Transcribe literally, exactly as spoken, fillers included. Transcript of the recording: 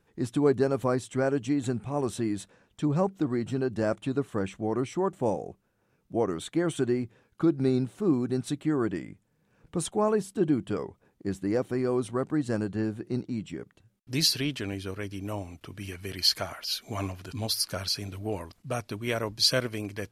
is to identify strategies and policies to help the region adapt to the freshwater shortfall. Water scarcity could mean food insecurity. Pasquale Steduto is the F A O's representative in Egypt. This region is already known to be a very scarce, one of the most scarce in the world. But we are observing that